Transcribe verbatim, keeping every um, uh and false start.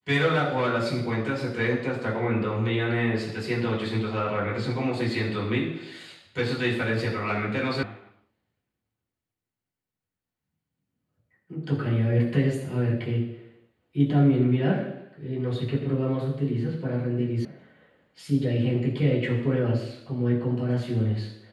Pero la, por la cincuenta setenta está como en dos millones setecientos, ochocientos, o sea, realmente son como seiscientos mil pesos de diferencia, pero realmente no sé. Tocaría ver test, a ver qué. Y también mirar, eh, no sé qué programas utilizas para renderizar. Si ya hay gente que ha hecho pruebas como de comparaciones